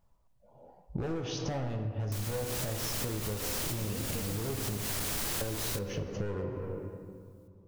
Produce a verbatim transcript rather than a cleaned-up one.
Wallerstein has broadcast Spielberg's image in written and social form.